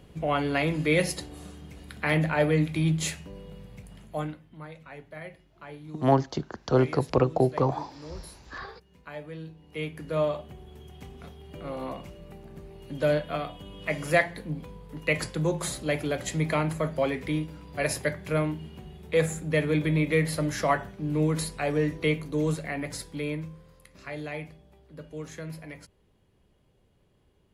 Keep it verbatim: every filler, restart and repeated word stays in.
online based, and I will teach on my iPad. I use мультик только про кукол. I will take the uh, the uh, exact textbooks like Lakshmikant for polity or Spectrum. If there will be needed some short notes, I will take those and explain, highlight the portions and explain.